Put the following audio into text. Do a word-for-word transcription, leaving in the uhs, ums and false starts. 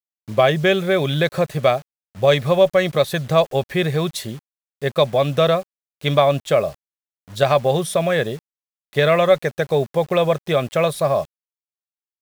ବାଇବେଲରେ ଉଲ୍ଲେଖ ଥିବା ବୈଭବ ପାଇଁ ପ୍ରସିଦ୍ଧ ଓଫିର ହେଉଛି ଏକ ବନ୍ଦର କିମ୍ବା ଅଞ୍ଚଳ ଯାହା ବହୁ ସମୟରେ କେରଳର କେତେକ ଉପକୂଳବର୍ତ୍ତୀ ଅଞ୍ଚଳ ସହ